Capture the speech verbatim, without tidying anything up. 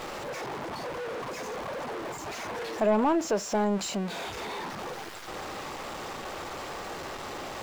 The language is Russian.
Роман Сасанчин.